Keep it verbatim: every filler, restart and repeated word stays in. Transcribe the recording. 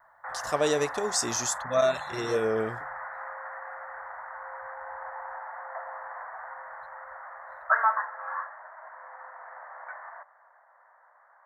qui travaille avec toi ou c'est juste toi et euh,